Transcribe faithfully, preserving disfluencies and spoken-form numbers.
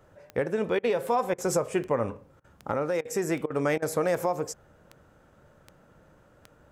எடுத்துன்னு போயிட்டு f of x substitute பண்ணணும். அதனால தான் x is equal to minus one f of x